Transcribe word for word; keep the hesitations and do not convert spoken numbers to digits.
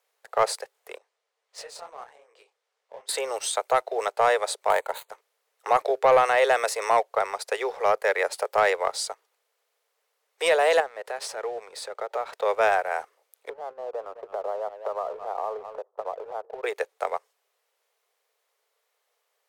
kastettiin. Se sama henki on sinussa takuuna taivaspaikasta, makupalana elämäsi maukkaimmasta juhlaateriasta taivaassa. Vielä elämme tässä ruumiissa, joka tahtoo väärää. Yhä meidän on sitä rajattava, yhä alistettava, yhä kuritettava.